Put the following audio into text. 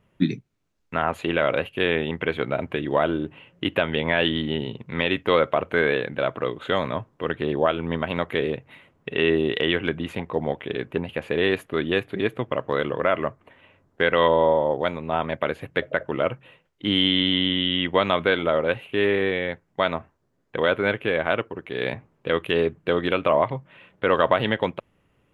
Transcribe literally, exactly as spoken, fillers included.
Nada, sí, la verdad es que impresionante, igual, y también hay mérito de parte de, de la producción, ¿no? Porque igual me imagino que eh, ellos les dicen como que tienes que hacer esto y esto y esto para poder lograrlo. Pero bueno, nada, me parece espectacular. Y bueno, Abdel, la verdad es que, bueno, te voy a tener que dejar porque tengo que, tengo que ir al trabajo, pero capaz y me contás